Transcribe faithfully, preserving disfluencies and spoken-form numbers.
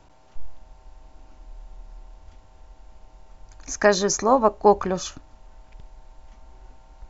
скажи слово коклюш